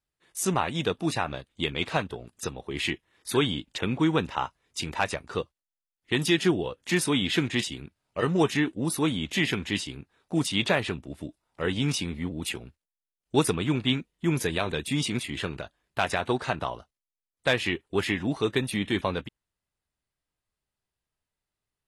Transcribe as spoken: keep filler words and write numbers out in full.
司马懿的部下们也没看懂怎么回事，所以陈规问他，请他讲课。人皆知我之所以胜之行，而莫知吾所以制胜之行，故其战胜不复，而应行于无穷。我怎么用兵，用怎样的军形取胜的，大家都看到了。但是我是如何根据对方的